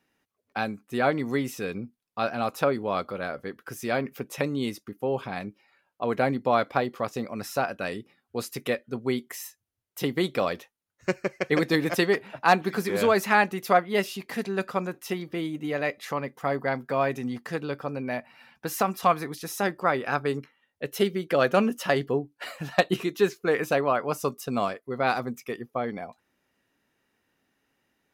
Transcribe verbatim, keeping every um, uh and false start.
And the only reason, I, and I'll tell you why I got out of it, because the only for ten years beforehand, I would only buy a paper, I think, on a Saturday, was to get the week's T V guide. It would do the T V. And because it was yeah. always handy to have, yes, you could look on the T V, the electronic program guide, and you could look on the net. But sometimes it was just so great having a T V guide on the table that you could just flip and say, right, what's on tonight, without having to get your phone out.